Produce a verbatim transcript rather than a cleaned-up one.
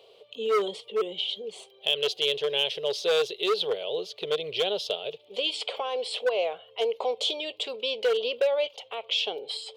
U S operations. Amnesty International says Israel is committing genocide. These crimes were and continue to be deliberate actions